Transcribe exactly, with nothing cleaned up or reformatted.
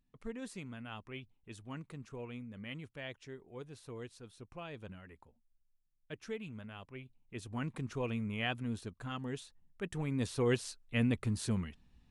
A producing monopoly is one controlling the manufacture or the source of supply of an article. A trading monopoly is one controlling the avenues of commerce between the source and the consumer.